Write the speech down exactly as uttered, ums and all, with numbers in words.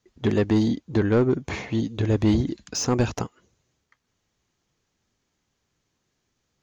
de l'abbaye de l'Aube puis de l'abbaye Saint-Bertin.